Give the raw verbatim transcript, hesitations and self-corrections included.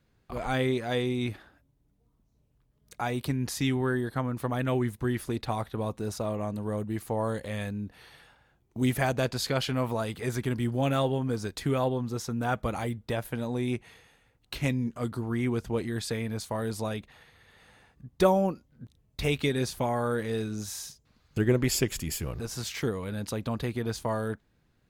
I I I can see where you're coming from. I know we've briefly talked about this out on the road before, and we've had that discussion of like, is it going to be one album? Is it two albums? This and that. But I definitely can agree with what you're saying as far as like, don't take it as far as they're going to be sixty soon. This is true. And it's like, don't take it as far